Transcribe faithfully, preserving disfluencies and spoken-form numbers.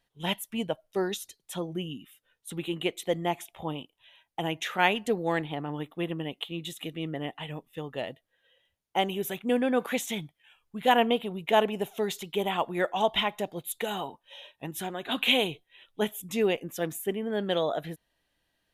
let's be the first to leave so we can get to the next point. And I tried to warn him. I'm like, wait a minute. Can you just give me a minute? I don't feel good. And he was like, no, no, no, Kristen, we got to make it. We got to be the first to get out. We are all packed up. Let's go. And so I'm like, okay, let's do it. And so I'm sitting in the middle of his